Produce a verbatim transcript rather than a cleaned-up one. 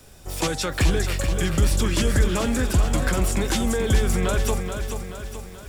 Falscher Klick, wie bist du hier gelandet? Du kannst ne E-Mail lesen, als ob